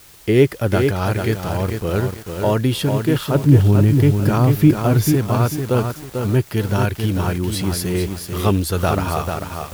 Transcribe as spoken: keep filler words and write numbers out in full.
ایک اداکار کے طور پر آڈیشن کے ختم ہونے کے کافی عرصے بعد تک میں کردار کی مایوسی سے غمزدہ رہا۔